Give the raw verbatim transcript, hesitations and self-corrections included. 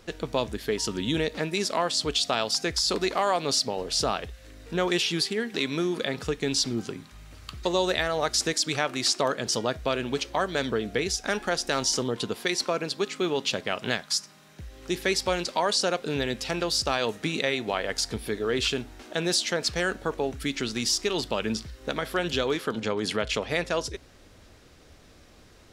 above the face of the unit, and these are Switch style sticks, so they are on the smaller side. No issues here, they move and click in smoothly. Below the analog sticks we have the start and select button, which are membrane based and press down similar to the face buttons, which we will check out next. The face buttons are set up in the Nintendo style B A Y X configuration, and this transparent purple features the Skittles buttons that my friend Joey from Joey's Retro Handhelds